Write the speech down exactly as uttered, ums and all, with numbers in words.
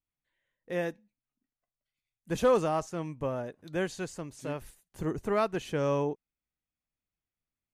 It the show is awesome, but there's just some stuff th- throughout the show.